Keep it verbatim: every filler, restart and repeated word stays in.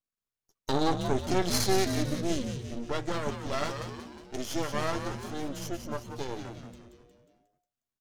Entre Kelsey et lui, une bagarre éclate et Gérald fait une chute mortelle.